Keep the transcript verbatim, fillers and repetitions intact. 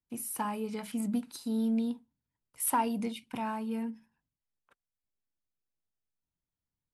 Fiz saia, já fiz biquíni, saída de praia.